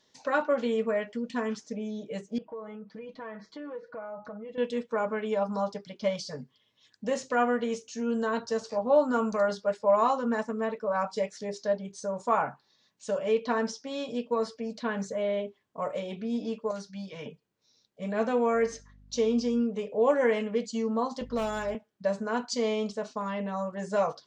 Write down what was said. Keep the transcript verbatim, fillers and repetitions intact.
property where two times three is equaling three times two is called commutative property of multiplication. This property is true not just for whole numbers, but for all the mathematical objects we've studied so far. So A times B equals B times A, or A B equals B A. In other words, changing the order in which you multiply does not change the final result.